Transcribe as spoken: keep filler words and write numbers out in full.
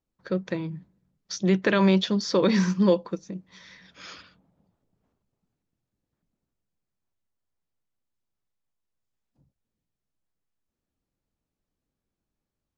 que eu tenho. Literalmente um sonho louco, assim.